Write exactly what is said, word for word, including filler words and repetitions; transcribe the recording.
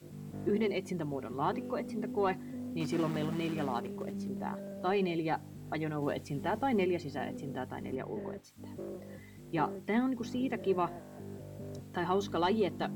yhden etsintämuodon laatikkoetsintäkoe, niin silloin meillä on neljä laatikkoetsintää, tai neljä ajoneuvoetsintää, tai neljä sisäetsintää, tai neljä ulkoetsintää. Ja tämä on niinku siitä kiva tai hauska laji, että